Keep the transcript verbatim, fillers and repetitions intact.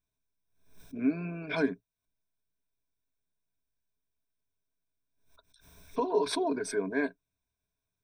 うーん、はい。そうそうですよね。